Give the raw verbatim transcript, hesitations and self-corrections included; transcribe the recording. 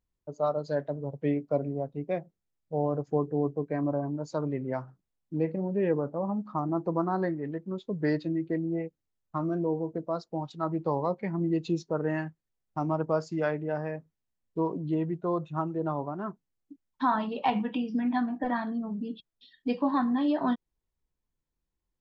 सारा सेटअप घर पे ही कर लिया, ठीक है। और फोटो वोटो कैमरा वैमरा सब ले लिया। लेकिन मुझे ये बताओ, हम खाना तो बना लेंगे लेकिन उसको बेचने के लिए हमें लोगों के पास पहुंचना भी तो होगा कि हम ये चीज कर रहे हैं, हमारे पास ये आइडिया है। तो ये भी तो ध्यान देना होगा ना। हाँ, ये एडवर्टीजमेंट हमें करानी होगी। देखो हम ना ये